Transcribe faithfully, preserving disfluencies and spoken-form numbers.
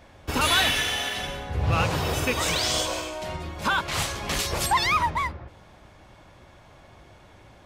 たまえ我が奇跡はっ